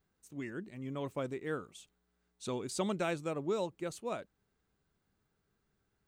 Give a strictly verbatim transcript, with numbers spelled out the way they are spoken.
It's weird, and you notify the heirs. So if someone dies without a will, guess what?